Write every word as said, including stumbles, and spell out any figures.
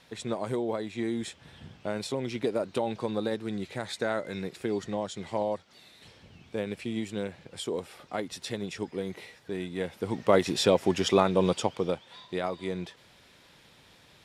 It's not I always use, and as long as you get that donk on the lead when you cast out and it feels nice and hard, then if you're using a, a sort of eight to ten inch hook link, the uh, the hook bait itself will just land on the top of the, the algae end.